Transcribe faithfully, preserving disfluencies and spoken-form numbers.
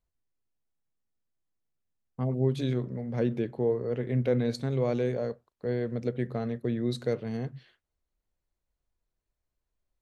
हाँ वो चीज़ भाई देखो, अगर इंटरनेशनल वाले आपके मतलब कि गाने को यूज़ कर रहे हैं।